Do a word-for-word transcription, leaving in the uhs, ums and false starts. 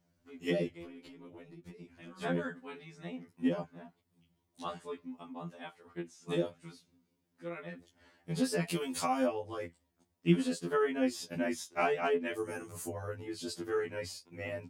Yeah, he came, he came with Wendy P. I remember Wendy's name. Yeah. yeah. Month, like a month afterwards. Like, yeah. Which was good on him. And just echoing Kyle, like, he was just a very nice, a nice, I, I had never met him before, and he was just a very nice man